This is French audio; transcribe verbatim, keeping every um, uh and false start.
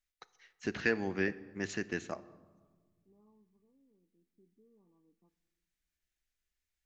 C'est très mauvais, mais c'était ça. Mais en vrai, euh, les T deux, on n'avait pas